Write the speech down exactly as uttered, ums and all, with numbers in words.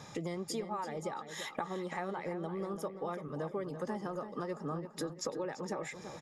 时间计划来讲，然后你还有哪个能不能走啊什么的，或者你不太想走，那就可能就走个两个小时。